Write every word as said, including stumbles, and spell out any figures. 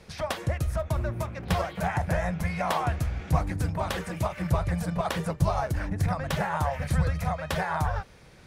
It's a motherfucking bloodbath and beyond. Buckets and buckets and fucking buckets and buckets of blood. It's coming down, it's really coming down.